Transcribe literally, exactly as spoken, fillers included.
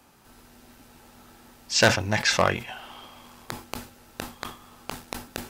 Seven, next fight.